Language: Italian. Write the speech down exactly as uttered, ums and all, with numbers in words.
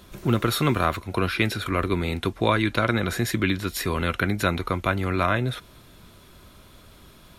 Una persona brava con conoscenze sull'argomento può aiutare nella sensibilizzazione organizzando campagne online